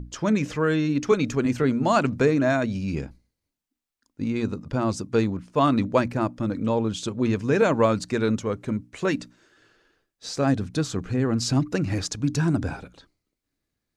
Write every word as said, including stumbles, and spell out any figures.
twenty-three, twenty twenty-three might have been our year. The year that the powers that be would finally wake up and acknowledge that we have let our roads get into a complete state of disrepair and something has to be done about it.